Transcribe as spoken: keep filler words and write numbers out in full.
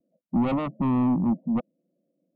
The other thing is